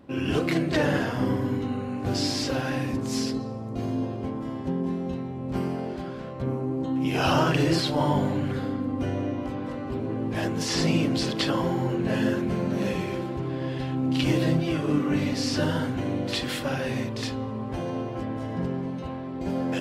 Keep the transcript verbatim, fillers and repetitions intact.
Looking down the sights, your heart is worn and the seams are torn, and they've given you a reason to fight.